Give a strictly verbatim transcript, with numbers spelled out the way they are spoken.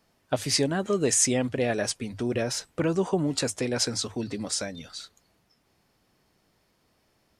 Aficionado de siempre a las pinturas, produjo muchas telas en sus últimos años.